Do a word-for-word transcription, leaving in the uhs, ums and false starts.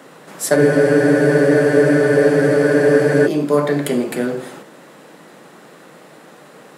Some important chemical